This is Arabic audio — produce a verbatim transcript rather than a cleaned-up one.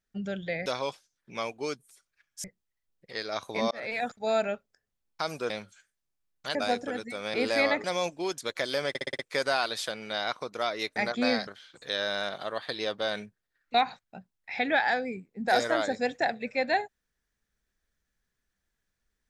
الحمد ده لله. اهو موجود. ايه انت الاخبار؟ ايه اخبارك؟ الحمد لله. انا الفترة كله دي تمام. ايه لا فينك؟ انا موجود بكلمك كده علشان اخد رايك ان اكيد. انا آه، اروح اليابان. تحفة، حلوة قوي. انت ايه اصلا رايك؟ سافرت قبل كده؟